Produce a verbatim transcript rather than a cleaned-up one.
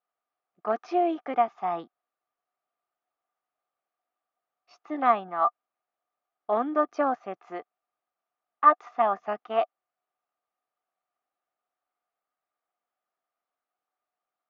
ご注意ください。室内の温度調節、暑さを避け、